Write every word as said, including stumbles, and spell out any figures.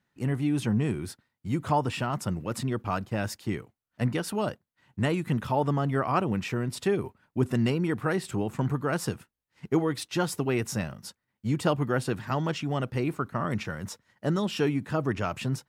Interviews or news, you call the shots on what's in your podcast queue. And guess what? Now you can call them on your auto insurance too, with the Name Your Price tool from Progressive. It works just the way it sounds. You tell Progressive how much you want to pay for car insurance, and they'll show you coverage options